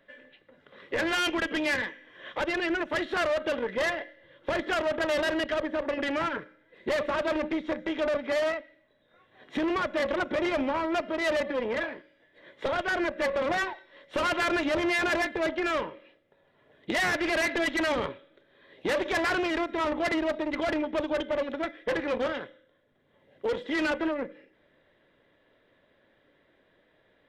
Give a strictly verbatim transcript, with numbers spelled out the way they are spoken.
எல்லாம் குடிப்பீங்க. அது என்ன என்ன ஃபைவ் ஸ்டார் ஹோட்டல் இருக்கு, ஃபைவ் ஸ்டார் ஹோட்டல் எல்லாருமே காபி சாப்பிட முடியுமா? ஏன் சாதாரண டீ ஷர்ட் டீ கடை இருக்கு. சினிமா தியேட்டர்ல பெரிய மால்ல பெரிய ரேட் வைங்க, சாதாரண தியேட்டர்ல சாதாரண எளிமையான ரேட் வைக்கணும். ஏன் அதிக ரேட் வைக்கணும்? எதுக்கு எல்லாருமே இருபத்தி நாலு கோடி இருபத்தஞ்சு கோடி முப்பது கோடி படம் எடுக்கணுமா? ஒரு ஸ்ரீநாத்னு